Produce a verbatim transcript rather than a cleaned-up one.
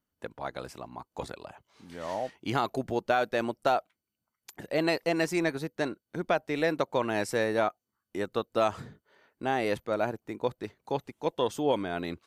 sitten paikallisella makkosella. Ja Joo. Ihan kupu täyteen, mutta ennen, ennen siinä, kun sitten hypättiin lentokoneeseen ja, ja tota, näin edespäin lähdettiin kohti, kohti koto-Suomea, niin